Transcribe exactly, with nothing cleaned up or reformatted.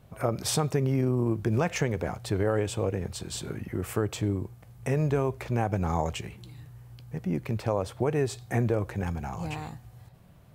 Um, something you've been lecturing about to various audiences. Uh, you refer to endocannabinology. Yeah. Maybe you can tell us, what is endocannabinology? Yeah.